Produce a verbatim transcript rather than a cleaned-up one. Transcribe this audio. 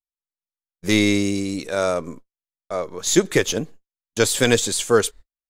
The um, uh, Soup Kitchen just finished its first